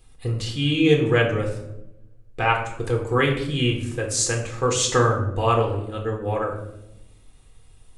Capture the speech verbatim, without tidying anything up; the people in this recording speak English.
And he and Redruth backed with a great heave that sent her stern bodily under water.